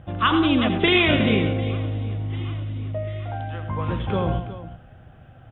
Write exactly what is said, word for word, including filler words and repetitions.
I'm in the building. Let's go.